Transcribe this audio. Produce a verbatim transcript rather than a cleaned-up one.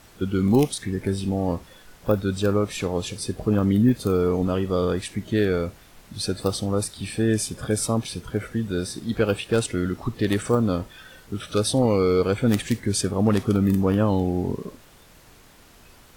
de, de mots, parce qu'il y a quasiment pas de dialogue sur sur ces premières minutes. Euh, on arrive à expliquer euh, de cette façon-là ce qu'il fait. C'est très simple, c'est très fluide, c'est hyper efficace. Le, le coup de téléphone, euh, de toute façon, euh, Refn explique que c'est vraiment l'économie de moyens au